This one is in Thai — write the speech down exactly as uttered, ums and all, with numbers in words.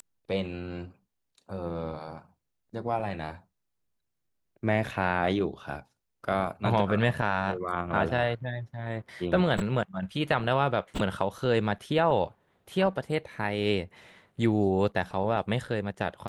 เป็นเออเรียกว่าอะไรนะแม่ค้าอยู่ครับก็อ๋อน่าจะเป็นแม่ค้าไม่ว่างอ่าใช่แล้วแหละใช่ใช่จริงแต่เหมือนเหมือนเหมือนพี่จำได้ว่าแบบเหมือนเขาเคยมาเที่ยวเที่ยวประเทศไทยอยู่แต่เขาแบบไม่เคยมาจัด